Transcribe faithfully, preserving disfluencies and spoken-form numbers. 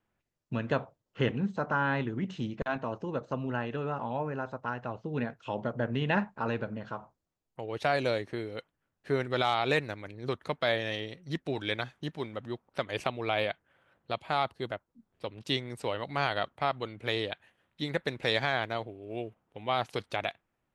เหมือนกับเห็นสไตล์หรือวิถีการต่อสู้แบบซามูไรด้วยว่าอ๋อเวลาสไตล์ต่อสู้เนี่ยเขาแบบแบบนี้นะอะไรแบบเนี้ยครับโอ้ใช่เลยคือคือเวลาเล่นอ่ะเหมือนหลุดเข้าไปในญี่ปุ่นเลยนะญี่ปุ่นแบบยุคสมัยซามูไรอ่ะแล้วภาพคือแบบสมจริงสวยมากๆอ่ะภาพบนเพลย์อ่ะยิ่งถ้าเป็นเพลย์ห้านะโหผมว่าสุดจัดอ่ะ